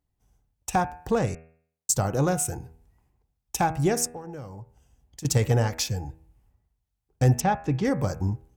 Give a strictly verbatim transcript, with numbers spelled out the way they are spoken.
Tap Play, start a lesson. Tap Yes or No to take an action. And tap the gear button